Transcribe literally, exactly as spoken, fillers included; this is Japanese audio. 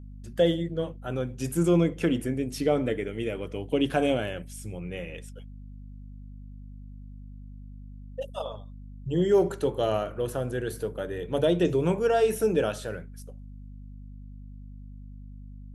実態の、あの、実像の距離全然違うんだけど、みたいなこと起こりかねないですもんね。それニューヨークとかロサンゼルスとかで、まあ大体どのぐらい住んでらっしゃるんですか？